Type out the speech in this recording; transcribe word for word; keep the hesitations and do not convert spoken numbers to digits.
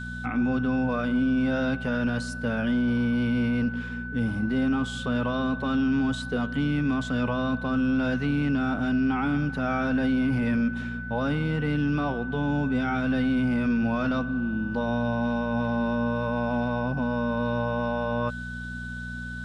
نعبد وإياك نستعين اهدنا الصراط المستقيم صراط الذين أنعمت عليهم غير المغضوب عليهم ولا الضالين